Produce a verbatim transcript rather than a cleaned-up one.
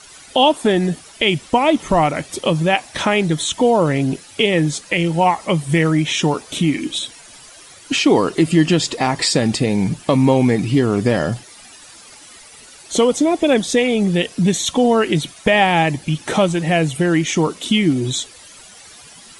Often, a byproduct of that kind of scoring is a lot of very short cues. Sure, if you're just accenting a moment here or there. So it's not that I'm saying that the score is bad because it has very short cues.